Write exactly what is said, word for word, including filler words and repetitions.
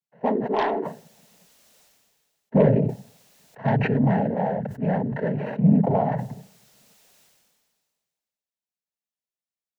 这里他只买了两个西瓜。